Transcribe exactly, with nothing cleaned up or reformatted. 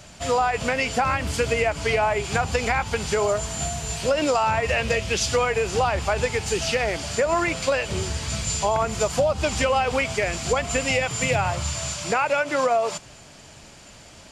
Lied many times to the F B I. Nothing happened to her. Flynn lied, and they destroyed his life. I think it's a shame. Hillary Clinton, on the fourth of July weekend, went to the F B I, not under oath.